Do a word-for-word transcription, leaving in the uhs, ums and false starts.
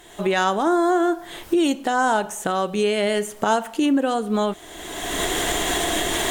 rozmawiała i tak sobie z Pawkiem rozmawiała.